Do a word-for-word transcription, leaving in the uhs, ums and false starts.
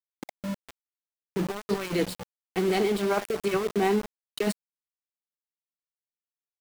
The boy waited, and then interrupted the old man just